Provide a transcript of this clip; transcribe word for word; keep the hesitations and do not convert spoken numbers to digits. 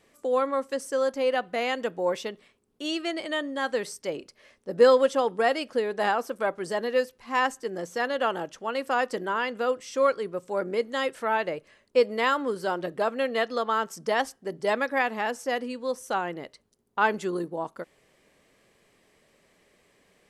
form or facilitate a banned abortion, even in another state. The bill, which already cleared the House of Representatives, passed in the Senate on a twenty-five to nine vote shortly before midnight Friday. It now moves on to Governor Ned Lamont's desk. The Democrat has said he will sign it. I'm Julie Walker.